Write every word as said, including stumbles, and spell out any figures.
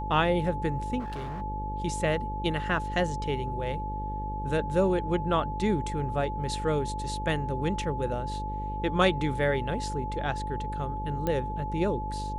"I have been thinking," he said in a half-hesitating way, "that though it would not do to invite Miss Rose to spend the winter with us, it might do very nicely to ask her to come and live at the Oaks."